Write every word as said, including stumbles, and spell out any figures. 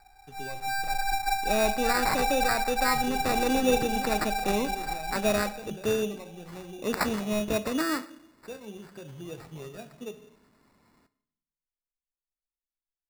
दीवार से तो जाते तो आप उन्हें पहले नहीं लेके भी चल सकते हैं अगर आप इस चीज में कहते ना